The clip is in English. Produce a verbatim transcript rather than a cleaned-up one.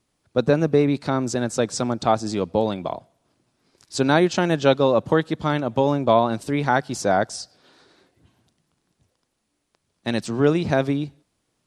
But then the baby comes and it's like someone tosses you a bowling ball. So now you're trying to juggle a porcupine, a bowling ball, and three hacky sacks. And it's really heavy,